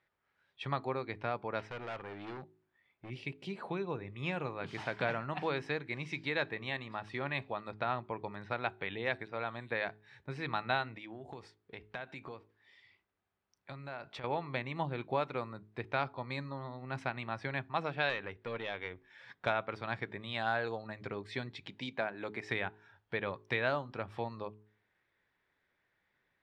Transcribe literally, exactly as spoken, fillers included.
Yo me acuerdo que estaba por hacer la review y dije, qué juego de mierda que sacaron. No puede ser que ni siquiera tenía animaciones cuando estaban por comenzar las peleas, que solamente, no sé si mandaban dibujos estáticos. Onda, chabón, venimos del cuatro donde te estabas comiendo unas animaciones más allá de la historia, que cada personaje tenía algo, una introducción chiquitita, lo que sea, pero te daba un trasfondo.